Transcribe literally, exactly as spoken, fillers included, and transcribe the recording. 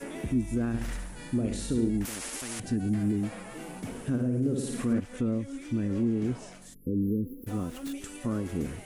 that my soul fainted in me, had I not spread forth my wings and walked out to find him.